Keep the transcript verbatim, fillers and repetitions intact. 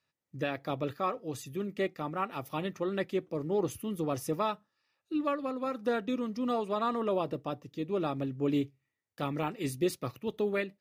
د کابل ښار اوسیدونکي کامران افغاني ټولنه کې پر نورو ستونزو ورسوه لوړ ولور د ډیرو نجونو او ځوانانو له واده پاتې کېدو لامل بولي. کامران اس بي اس پښتو ته وویل